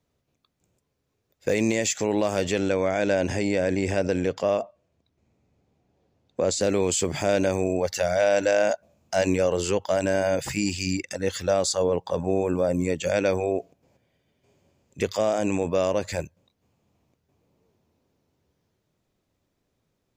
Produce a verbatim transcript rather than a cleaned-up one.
فإني أشكر الله جل وعلا أن هيأ لي هذا اللقاء، وأسأله سبحانه وتعالى أن يرزقنا فيه الإخلاص والقبول، وأن يجعله لقاء مباركا.